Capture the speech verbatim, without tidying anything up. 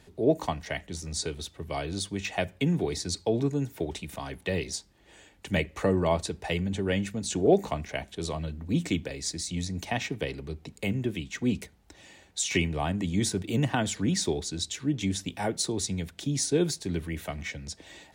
or contractors and service providers which have invoices older than forty-five days. To make pro-rata payment arrangements to all contractors on a weekly basis using cash available at the end of each week. Streamline the use of in-house resources to reduce the outsourcing of key service delivery functions